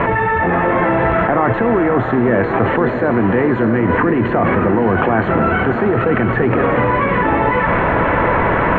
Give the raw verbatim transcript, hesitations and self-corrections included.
At Artillery O C S, the first seven days are made pretty tough for the lower classmen to see if they can take it.